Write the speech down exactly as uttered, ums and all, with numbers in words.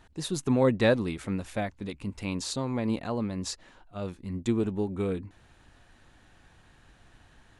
This was the more deadly from the fact that it contained so many elements of indubitable good.